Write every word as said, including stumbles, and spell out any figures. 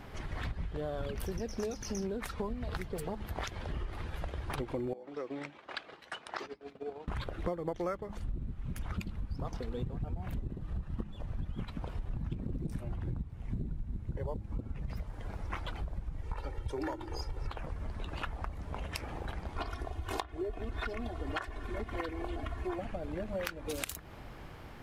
Giờ cứ hết nước, nước xuống lại đi trồng bắp. Rồi còn mua cũng được nha. Bắp là bắp lép á. Bắp từng đi tốt lắm á. Cái bắp xuống mầm. Nước nước xuống là trồng bắp, nước lên, thu bắp là nước lên là vừa.